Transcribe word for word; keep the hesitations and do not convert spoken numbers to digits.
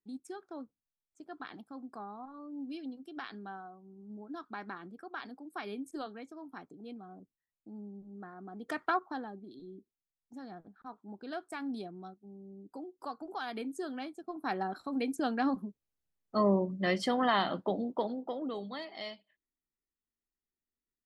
đi trước thôi, chứ các bạn ấy không có, ví dụ những cái bạn mà muốn học bài bản thì các bạn ấy cũng phải đến trường đấy, chứ không phải tự nhiên mà mà mà đi cắt tóc hay là bị sao nhỉ, học một cái lớp trang điểm mà cũng gọi cũng gọi là đến trường đấy, chứ không phải là không đến trường đâu. Ừ, nói chung là cũng cũng cũng đúng ấy. Ê,